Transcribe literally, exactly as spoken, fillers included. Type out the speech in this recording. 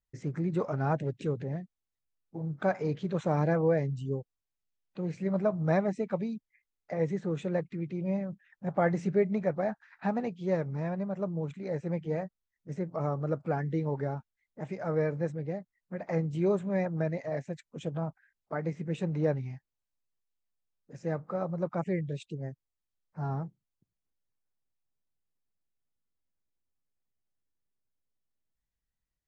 Basically जो अनाथ बच्चे होते हैं उनका एक ही तो सहारा है, वो है एनजीओ। तो इसलिए मतलब मैं वैसे कभी ऐसी सोशल एक्टिविटी में मैं पार्टिसिपेट नहीं कर पाया। हाँ मैंने किया है, मैंने मतलब मोस्टली ऐसे में किया है, जैसे अ, मतलब प्लांटिंग हो गया या फिर अवेयरनेस में गया है। बट एनजीओ में मैंने ऐसा कुछ अपना पार्टिसिपेशन दिया नहीं है। जैसे आपका मतलब काफी इंटरेस्टिंग है। हाँ।